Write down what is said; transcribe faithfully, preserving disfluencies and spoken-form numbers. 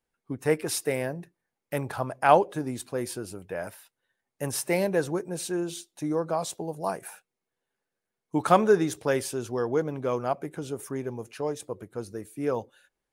who take a stand and come out to these places of death and stand as witnesses to your gospel of life, who come to these places where women go not because of freedom of choice, but because they feel